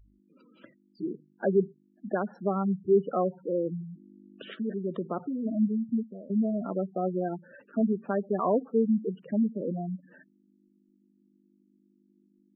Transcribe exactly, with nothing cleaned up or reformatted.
Also das waren durchaus äh, schwierige Debatten, an die ich mich erinnere, aber es war sehr, ich fand die Zeit sehr aufregend und ich kann mich erinnern,